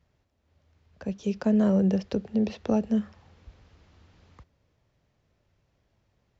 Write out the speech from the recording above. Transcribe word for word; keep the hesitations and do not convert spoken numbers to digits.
какие каналы доступны бесплатно